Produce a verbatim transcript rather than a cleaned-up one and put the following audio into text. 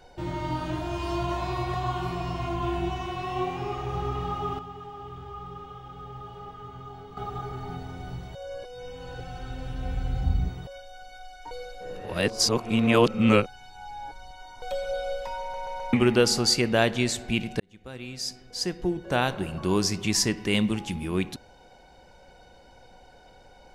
Membro da Sociedade Espírita de Paris, sepultado em doze de setembro de mil oitocentos